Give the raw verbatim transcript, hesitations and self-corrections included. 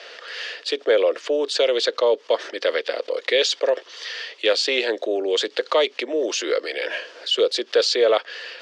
Sitten meillä on food service-kauppa, mitä vetää toi Kespro. Ja siihen kuuluu sitten kaikki muu syöminen. Syöt sitten siellä